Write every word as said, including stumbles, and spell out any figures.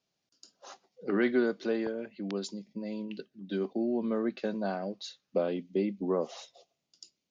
A regular player, he was nicknamed the "All-American Out" by Babe Ruth.